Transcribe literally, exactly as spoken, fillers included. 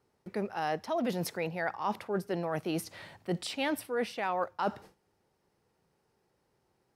uh, television screen here off towards the northeast. The chance for a shower up